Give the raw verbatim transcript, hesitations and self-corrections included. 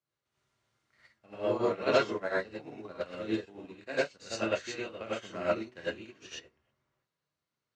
L'obra subratlla convocatòries públiques de selecció de personal interí docent.